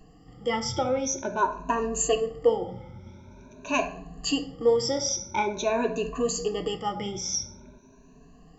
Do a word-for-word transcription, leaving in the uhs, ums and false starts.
There are stories about Tan Seng Poh, Catchick Moses, and Gerald De Cruz in the database.